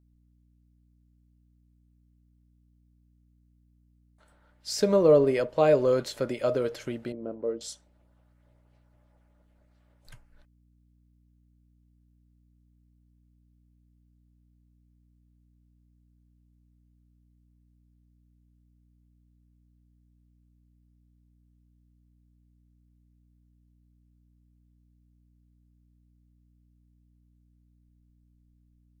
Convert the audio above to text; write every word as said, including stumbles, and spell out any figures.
Similarly, apply loads for the other three beam members.